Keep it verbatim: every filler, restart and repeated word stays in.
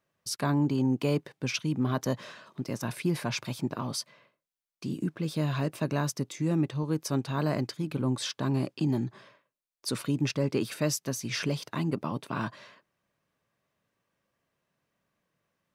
Gang, den Gabe beschrieben hatte, und er sah vielversprechend aus. Die übliche halbverglaste Tür mit horizontaler Entriegelungsstange innen. Zufrieden stellte ich fest, dass sie schlecht eingebaut war.